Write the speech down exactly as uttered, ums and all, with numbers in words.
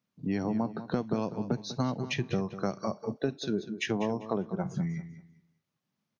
Jeho matka byla obecná učitelka a otec vyučoval kaligrafii.